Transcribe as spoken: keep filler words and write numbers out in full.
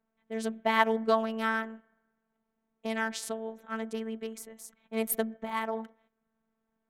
There's a battle going on in our souls on a daily basis, and it's the battle